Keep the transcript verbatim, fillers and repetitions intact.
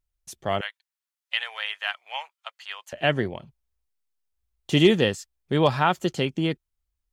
this product in a way that won't appeal to everyone. To do this, we will have to take the